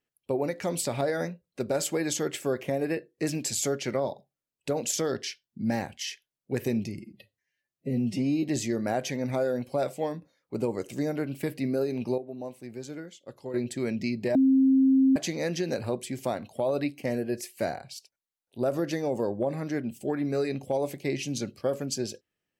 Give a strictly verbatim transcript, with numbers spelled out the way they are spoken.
But when it comes to hiring, the best way to search for a candidate isn't to search at all. Don't search, match with Indeed. Indeed is your matching and hiring platform with over three hundred fifty million global monthly visitors, according to Indeed data. Matching engine that helps you find quality candidates fast. Leveraging over one hundred forty million qualifications and preferences